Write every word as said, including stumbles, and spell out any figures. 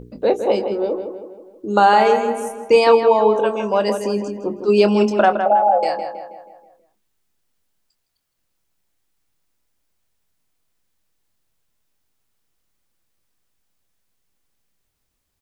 Perfeito, viu? Mas tem alguma outra memória assim, tipo, tu ia muito pra praia?